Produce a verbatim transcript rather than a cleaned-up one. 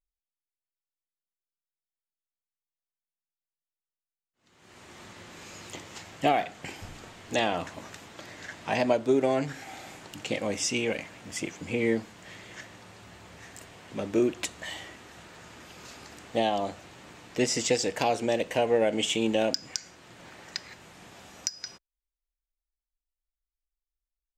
Alright, now I have my boot on. You can't really see, right? You can see it from here. My boot. Now, this is just a cosmetic cover I machined up.